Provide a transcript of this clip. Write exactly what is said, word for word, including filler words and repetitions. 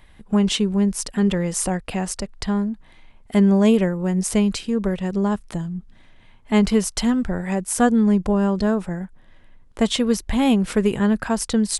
when she winced under his sarcastic tongue, and later when Saint Hubert had left them, and his temper had suddenly boiled over, that she was paying for the unaccustomed